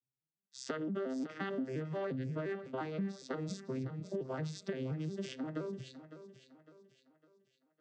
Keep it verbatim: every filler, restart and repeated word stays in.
Sunburn can be avoided by applying sunscreen or by staying in the shadows.